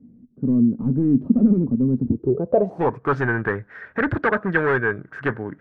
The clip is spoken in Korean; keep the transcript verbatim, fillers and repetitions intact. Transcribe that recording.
그런 악을 처단하는 과정에서 보통 카타르시스가 느껴지는데 해리포터 같은 경우에는 그게 뭐